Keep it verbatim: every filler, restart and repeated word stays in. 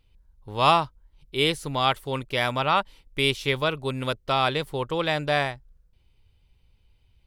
वाह्! एह् smartphone camera पेशेवर गुणवत्ता आह्‌ले फोटो लैंदा ऐ।